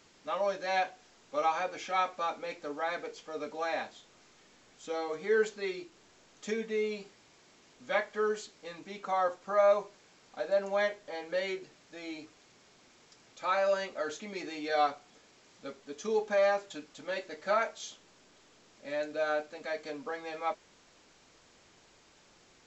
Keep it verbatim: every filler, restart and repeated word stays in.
Not only that, but I'll have the Shopbot make the rabbits for the glass. So here's the two D vectors in VCarve Pro. I then went and made the tiling, or excuse me, the uh, the, the tool path to, to make the cuts, and uh, I think I can bring them up.